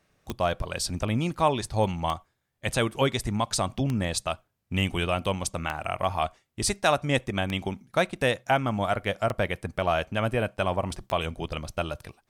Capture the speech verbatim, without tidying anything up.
taipaleissa, niin tämä oli niin kallista hommaa, että sä joudut oikeasti maksaa tunneesta niin kuin jotain tuommoista määrää rahaa. Ja sitten alat miettimään, niin kuin kaikki te M M O R P G:tten pelaajat, ja mä tiedän, että täällä on varmasti paljon kuuntelemassa tällä hetkellä,